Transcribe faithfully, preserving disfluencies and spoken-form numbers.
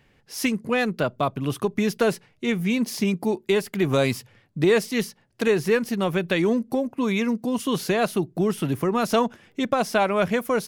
cinquenta papiloscopistas e vinte e cinco escrivães. Destes, trezentos e noventa e um concluíram com sucesso o curso de formação e passaram a reforçar